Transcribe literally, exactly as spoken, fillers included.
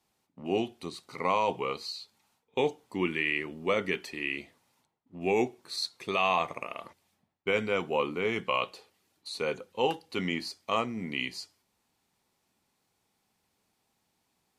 vultus gravus, oculi vegeti, vox clara. Bene volebat, sed ultimis annis